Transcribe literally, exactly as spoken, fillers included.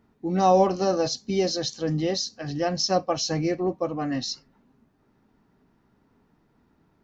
Una horda d'espies estrangers es llança a perseguir-lo per Venècia.